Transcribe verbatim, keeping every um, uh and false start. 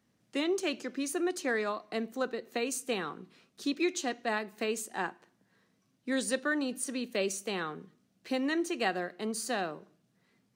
Then take your piece of material and flip it face down. Keep your chip bag face up. Your zipper needs to be face down. Pin them together and sew.